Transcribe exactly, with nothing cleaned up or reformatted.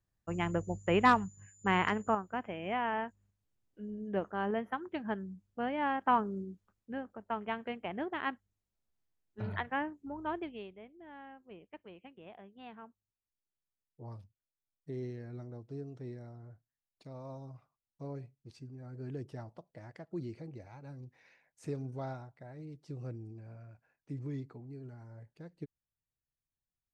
nhận được một tỷ đồng mà anh còn có thể uh, được uh, lên sóng truyền hình với uh, toàn nước toàn dân trên cả nước đó anh. Ừ, à. Anh có muốn nói điều gì đến uh, vị các vị khán giả ở nhà không? Wow. Thì lần đầu tiên thì uh, cho tôi thì xin uh, gửi lời chào tất cả các quý vị khán giả đang xem qua cái truyền hình uh, ti vi cũng như là các chương